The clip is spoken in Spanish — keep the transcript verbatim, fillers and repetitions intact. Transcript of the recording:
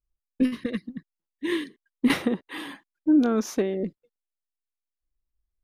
No sé.